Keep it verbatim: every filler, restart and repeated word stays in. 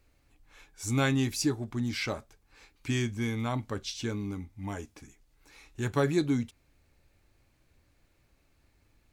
знание всех Упанишад, переданное нам почтенным Майтри. Я поведаю